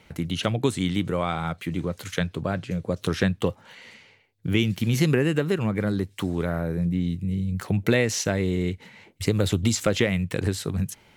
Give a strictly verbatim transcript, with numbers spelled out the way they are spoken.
Diciamo così, il libro ha più di quattrocento pagine, quattrocentoventi, mi sembra, ed è davvero una gran lettura, di, di complessa e mi sembra soddisfacente adesso penso.